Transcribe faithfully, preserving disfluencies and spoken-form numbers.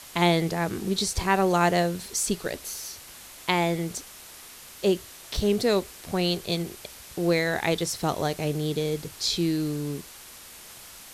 And um, we just had a lot of secrets. And it came to a point in where I just felt like I needed to